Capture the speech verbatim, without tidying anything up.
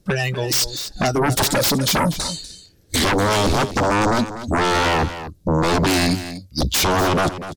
angles uh, that we've discussed in the show. So we're at the moment where maybe the charter